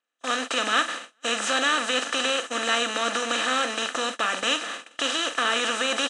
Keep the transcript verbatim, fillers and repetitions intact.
अन्त्यमा एकजना व्यक्तिले उनलाई मधुमेह निको पार्ने केही आयुर्वेदिक